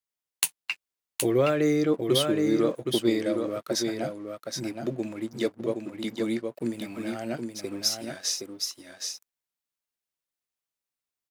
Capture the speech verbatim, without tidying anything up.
Olwaleero lusuubirwa okubeera olwakasana ng'ebbugumu lijja kuba ku Diguli kkumi na munaana Selusiyasi.